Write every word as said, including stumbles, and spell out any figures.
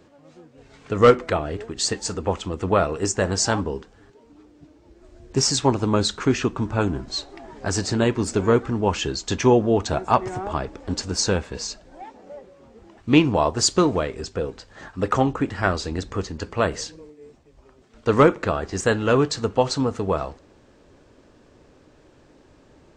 The rope guide, which sits at the bottom of the well, is then assembled. This is one of the most crucial components, as it enables the rope and washers to draw water up the pipe and to the surface. Meanwhile, the spillway is built and the concrete housing is put into place. The rope guide is then lowered to the bottom of the well.